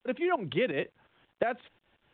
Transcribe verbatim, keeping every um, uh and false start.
But if you don't get it, that's